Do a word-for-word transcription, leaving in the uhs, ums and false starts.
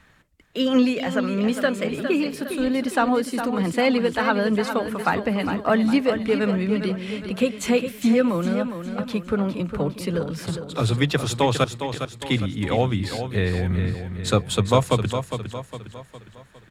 Egentlig, altså ministeren sagde ikke helt så tydeligt i samrådet sidste uge, men han sagde alligevel, der har været en vis form for fejlbehandling, og alligevel bliver vi med det. Det kan ikke tage fire måneder at kigge på nogle importtilladelser. Og så vidt jeg forstår, så er det sket i årevis. Så, så hvorfor...